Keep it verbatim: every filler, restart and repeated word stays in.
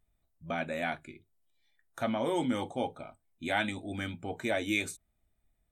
baada yake. Kama wewe umeokoka, yani umempokea Yesu